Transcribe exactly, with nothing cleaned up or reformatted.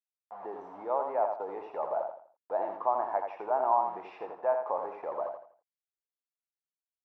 زیادی افزایش یابد و امکان هک شدن آن به شدت کاهش یابد.